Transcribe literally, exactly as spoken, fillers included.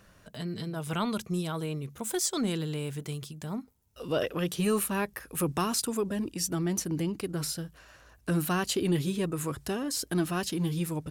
En, en dat verandert niet alleen je professionele leven, denk ik dan? Waar, waar ik heel vaak verbaasd over ben, is dat mensen denken dat ze een vaatje energie hebben voor thuis en een vaatje energie voor op